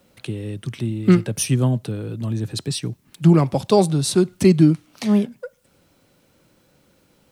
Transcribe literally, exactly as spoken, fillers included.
qui est toutes les mmh. étapes suivantes dans les effets spéciaux. D'où l'importance de ce T deux. Oui.